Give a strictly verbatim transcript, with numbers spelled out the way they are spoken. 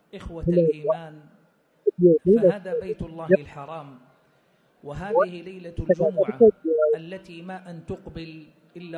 إخوة الإيمان، فهذا بيت الله الحرام، وهذه ليلة الجمعة التي ما أن تقبل إلا